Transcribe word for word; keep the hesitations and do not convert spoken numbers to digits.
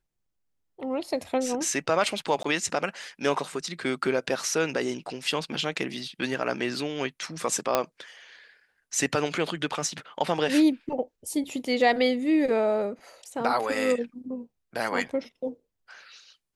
Oui, c'est très C'est bien. c'est pas mal, je pense, pour un premier date, c'est pas mal. Mais encore faut-il que, que la personne, bah, il y ait une confiance, machin, qu'elle vise venir à la maison et tout. Enfin, c'est pas, c'est pas non plus un truc de principe. Enfin bref. Oui, pour si tu t'es jamais vu, euh, c'est un Bah peu, ouais, bah c'est un ouais. peu chaud.